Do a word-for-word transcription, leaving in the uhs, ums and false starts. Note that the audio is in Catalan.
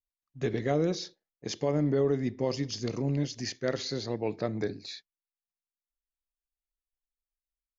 De vegades es poden veure dipòsits de runes disperses al voltant d'ells.